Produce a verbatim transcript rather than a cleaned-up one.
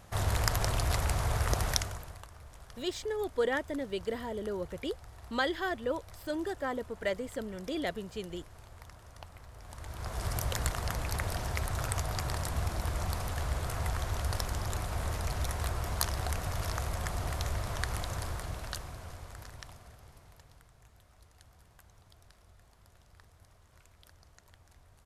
విష్ణువు పురాతన విగ్రహాలలో ఒకటి మల్హార్లో శుంగ కాలపు ప్రదేశం నుండి లభించింది.